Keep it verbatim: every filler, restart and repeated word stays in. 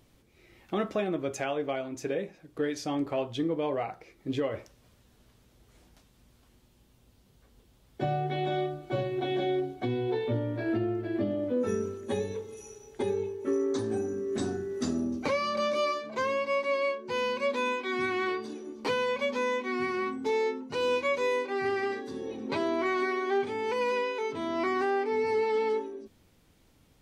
I'm going to play on the Vitali violin today, a great song called Jingle Bell Rock. Enjoy.